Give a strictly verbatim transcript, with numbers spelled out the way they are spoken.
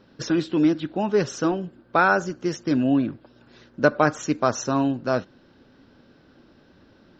são instrumentos de conversão, paz e testemunho da participação da